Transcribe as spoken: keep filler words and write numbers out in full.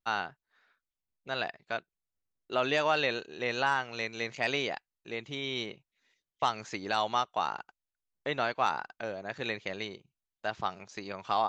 อ่านั่นแหละก็เราเรียกว่าเลนเลนล่างเลนเลนแครี่อ่ะเลนที่ฝั่งสีเรามากกว่าเอ้ยน้อยกว่าเออนั่นคือเลนแครี่แต่ฝั่งสีของเขา